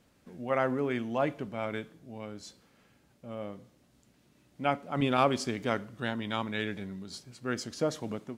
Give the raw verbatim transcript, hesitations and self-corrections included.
What I really liked about it was uh, not, I mean, obviously it got Grammy nominated and was, was very successful, but the,